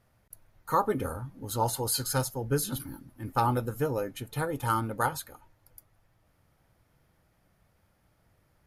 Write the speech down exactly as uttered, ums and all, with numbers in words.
Carpenter was also a successful businessman and founded the village of Terrytown, Nebraska.